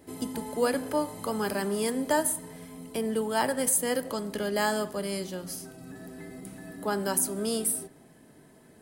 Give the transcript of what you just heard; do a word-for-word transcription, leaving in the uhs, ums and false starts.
y tu cuerpo como herramientas en lugar de ser controlado por ellos. Cuando asumís